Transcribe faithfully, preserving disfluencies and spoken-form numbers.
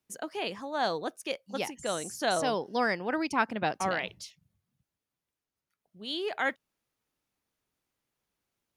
Okay, hello. Let's get let's yes. get going. So, so Lauren, what are we talking about today? All right. We are